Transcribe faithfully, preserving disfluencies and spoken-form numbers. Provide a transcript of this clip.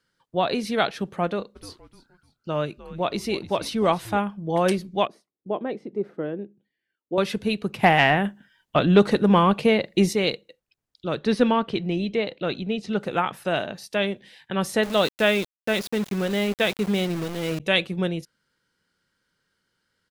What is your actual product? Like, what is it? What's your offer? Why is what what makes it different? Why should people care? Like, look at the market. Is it like, does the market need it? Like, you need to look at that first. Don't. And I said, like, don't don't spend your money. Don't give me any money. Don't give money to